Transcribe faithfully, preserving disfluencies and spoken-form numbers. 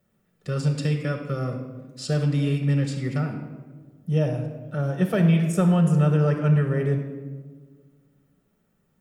It doesn't take up uh, seventy-eight minutes of your time. Yeah, uh, If I Needed Someone's another like underrated